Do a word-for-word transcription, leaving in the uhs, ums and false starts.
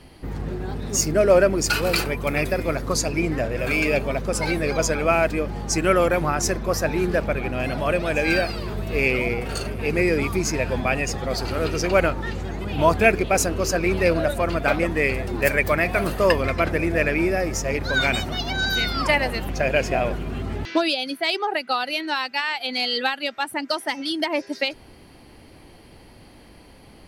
Si no logramos que se puedan reconectar con las cosas lindas de la vida, con las cosas lindas que pasan en el barrio, si no logramos hacer cosas lindas para que nos enamoremos de la vida, eh, es medio difícil acompañar ese proceso, ¿no? Entonces, bueno, mostrar que pasan cosas lindas es una forma también de, de reconectarnos todos con la parte linda de la vida y seguir con ganas, ¿no? Sí, muchas gracias. Muchas gracias a vos. Muy bien, y seguimos recorriendo acá en el barrio Pasan Cosas Lindas este festival.